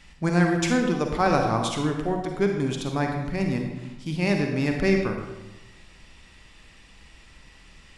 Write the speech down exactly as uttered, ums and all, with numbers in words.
When I returned to the pilot house to report the good news to my companion, he handed me a paper.